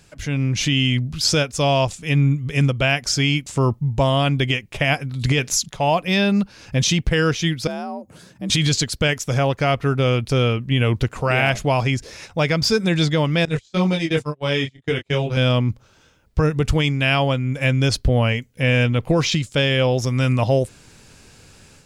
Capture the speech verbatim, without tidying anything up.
She sets off in in the back seat for Bond to get cat to get caught in, and she parachutes out, and she just expects the helicopter to to you know to crash yeah. while he's like, I'm sitting there just going, man, there's so many different ways you could have killed him per, between now and and this point, and of course she fails, and then the whole